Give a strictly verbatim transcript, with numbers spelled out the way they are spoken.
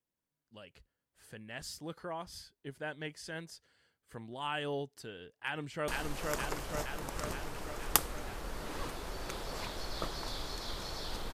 like finesse lacrosse, if that makes sense. From Lyle to Adam Sharp, Adam Sharp, Adam Sharp, Adam Sharp, Adam Sharp.